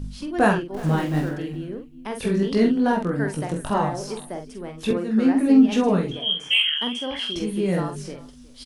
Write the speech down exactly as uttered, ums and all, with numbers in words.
She was back able to my memory debut as through the dim labyrinth of the past, through the mingling joy until she is exhausted.